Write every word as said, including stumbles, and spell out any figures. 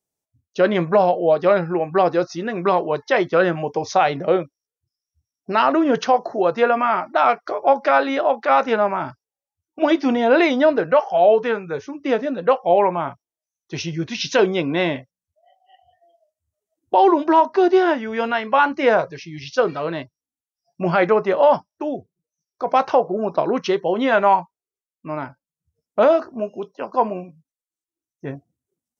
cho niềm lo của cho luồng lo cho xí nâng lo của chạy cho niềm một tổ sai nữa nào đúng như cho khủa thì là mà đã có okali oka thì là mà mấy tụi này lấy nhau để đốt họ thì để xuống tiền thì để đốt họ rồi mà chỉ làอยู่ที่เจ้าหญิงnè bao lùng lo cơ thìอยู่อยู่ในบ้านthì chỉ làอยู่ที่เจ้าหญิงnè một hai đôi thì ô tu có bắt thâu cũng một tàu lúa chế bảo nhẹ nó nó nè ơ một cú cho có một